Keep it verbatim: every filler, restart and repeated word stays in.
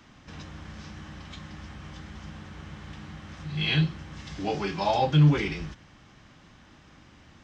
And what we've all been waiting